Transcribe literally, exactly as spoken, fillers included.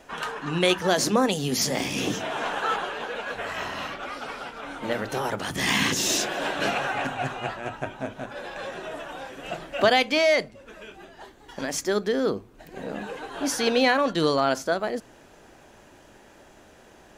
Make less money, you say? Never thought about that. But I did. And I still do. You know? You see me, I don't do a lot of stuff. I just